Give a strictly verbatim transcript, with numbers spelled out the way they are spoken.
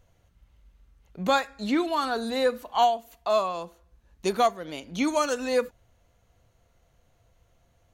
But you want to live off of the government. You want to live